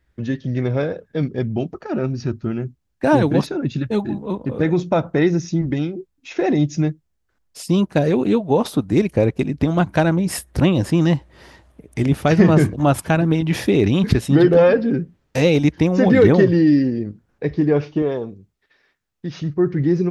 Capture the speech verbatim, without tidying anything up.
O Jake Gyllenhaal é, é, é bom pra caramba esse ator, né? É Cara, eu gosto. impressionante. Ele, Eu, ele pega eu- uns papéis, assim, bem diferentes, né? sim, cara, eu, eu gosto dele, cara, que ele tem uma cara meio estranha, assim, né? Ele faz umas, umas caras meio diferentes, assim, tipo. Verdade. É, ele tem um Você viu olhão. aquele, aquele, acho que é, ixi, em português